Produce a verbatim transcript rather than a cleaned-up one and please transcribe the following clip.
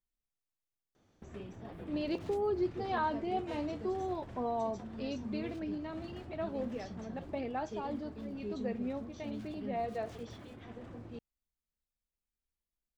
मेरे को जितना याद है मैंने तो अ, एक डेढ़ महीना में ही मेरा हो गया था। मतलब पहला साल जो था ये तो गर्मियों के टाइम पे ही जाया जा सकता